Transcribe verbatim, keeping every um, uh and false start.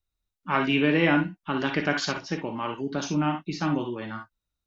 Aldi berean, aldaketak sartzeko malgutasuna izango duena.